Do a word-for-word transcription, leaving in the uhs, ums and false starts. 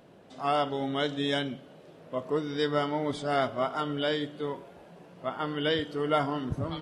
أصحاب مدين وكذب موسى فأمليت فأمليت لهم ثم